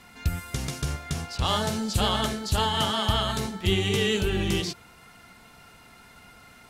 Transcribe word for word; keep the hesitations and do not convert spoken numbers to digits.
찬찬찬 비 흘리시